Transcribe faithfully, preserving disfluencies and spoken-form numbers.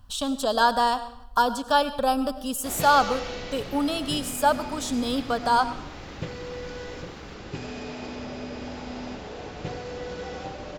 Fashion चला दा ऐ, अजकल ट्रेंड किस स्हाब ते उ'नेंगी सब कुछ नेईं पता।